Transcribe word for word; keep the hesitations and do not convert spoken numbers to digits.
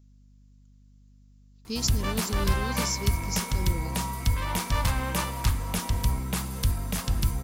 Песня «Розовые розы» Светки Соколовой.